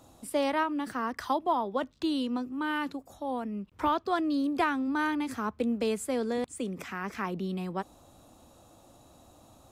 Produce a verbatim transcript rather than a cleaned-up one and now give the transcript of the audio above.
เซรั่มนะคะเขาบอกว่าดีมากๆทุกคนเพราะตัวนี้ดังมากนะคะเป็นเบสเซลเลอร์สินค้าขายดีในวัด